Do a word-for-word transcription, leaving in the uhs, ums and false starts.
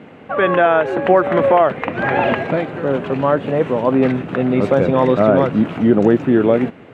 And uh, support from afar. Thanks for, for March and April. I'll be in, in East okay. Lansing all those two uh, months. You, you gonna wait for your luggage?